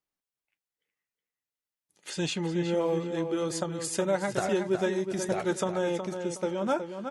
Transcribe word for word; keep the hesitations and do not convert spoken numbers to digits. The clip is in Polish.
W sensie mówimy w sensie o, jakby o samych scenach akcji, tak, jakby tak, tak jak jest nakręcone, tak, jak jest przedstawione?